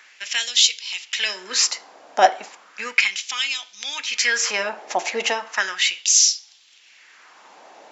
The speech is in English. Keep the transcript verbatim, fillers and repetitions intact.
The fellowship have closed, but if you can find out more details here for future fellowships.